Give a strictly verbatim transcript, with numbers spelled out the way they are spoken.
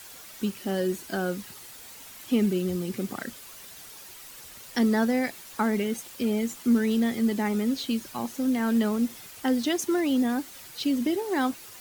because of him being in Linkin Park. Another artist is Marina in the Diamonds. She's also now known as just Marina. She's been around